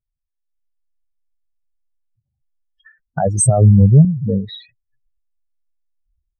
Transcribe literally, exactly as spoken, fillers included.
عايز تصعب الموضوع؟ ماشي.